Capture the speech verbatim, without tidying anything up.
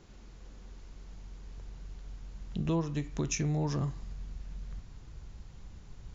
дождик почему же